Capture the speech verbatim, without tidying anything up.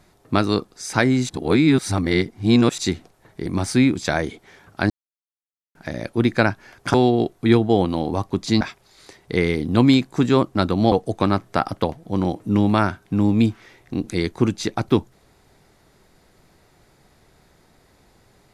まず最初お湯さめ日の七麻酔打ち合いえー、売りから顔予防のワクチン、えー、飲み駆除なども行った後、この沼、ぬみ、えー、くるちあと